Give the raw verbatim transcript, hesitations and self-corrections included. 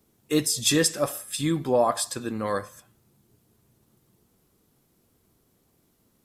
It's just a few blocks to the north.